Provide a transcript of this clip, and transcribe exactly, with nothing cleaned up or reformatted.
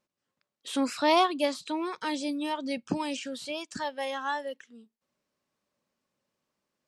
Son frère, Gaston, ingénieur des Ponts et Chaussées, travaillera avec lui.